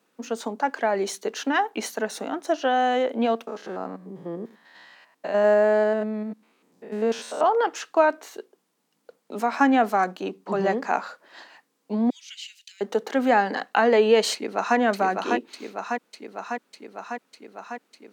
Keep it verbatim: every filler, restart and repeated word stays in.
że są tak realistyczne i stresujące, że nie odpoczywam. Mhm. Ehm, wiesz co, na przykład wahania wagi po mhm. lekach. Może się wydawać to trywialne, ale jeśli wahania wagi, wahania, wahania, wahania, wahania, wahania,